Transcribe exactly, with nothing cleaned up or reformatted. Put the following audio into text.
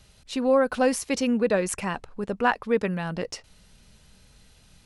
She wore a close-fitting widow's cap with a black ribbon round it.